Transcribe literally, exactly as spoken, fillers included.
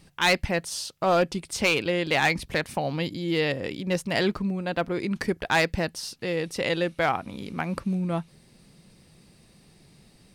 iPads og digitale læringsplatforme i, øh, i næsten alle kommuner. Der blev indkøbt iPads øh, til alle børn i mange kommuner.